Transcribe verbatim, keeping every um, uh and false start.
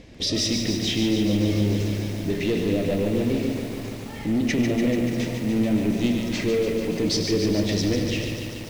Se sì che ci le pierde la balonului, în niciun moment nu ne-am gândit că putem să pierdem acest meci.